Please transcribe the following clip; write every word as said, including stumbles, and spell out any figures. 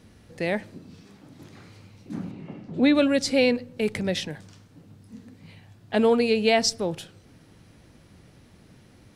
there. We will retain a commissioner, and only a yes vote